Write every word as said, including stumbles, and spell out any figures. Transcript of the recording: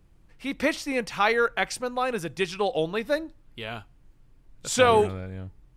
He pitched the entire X-Men line as a digital only thing. Yeah. That's so that, yeah.